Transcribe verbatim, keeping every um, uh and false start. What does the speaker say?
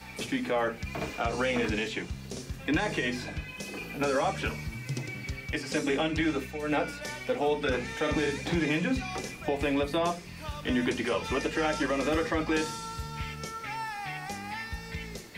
streetcar uh, rain is an issue. In that case, another option is to simply undo the four nuts that hold the trunk lid to the hinges. Whole thing lifts off, and you're good to go. So at the track, you run without a trunk lid.